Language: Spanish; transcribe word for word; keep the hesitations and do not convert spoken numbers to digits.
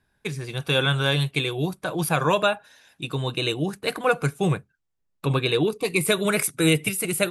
Si no estoy hablando de alguien que le gusta, usa ropa y como que le gusta, es como los perfumes, como que le gusta que sea como una, ex- vestirse que sea